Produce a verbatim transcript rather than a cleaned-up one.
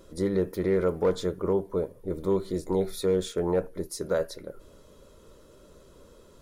Учредили три рабочих группы, и в двух из них все еще нет председателя.